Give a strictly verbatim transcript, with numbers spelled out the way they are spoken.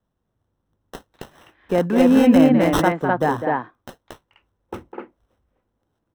Kedu ihe ị na-eme Satọde a?